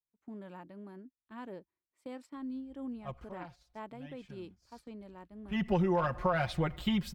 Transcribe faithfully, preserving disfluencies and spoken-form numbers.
फुंनो लादोंमोन आरो सेरसानि रौनियाफोरा रादाय बायदियै फासयनो लादोंमोन. People who are oppressed, what keeps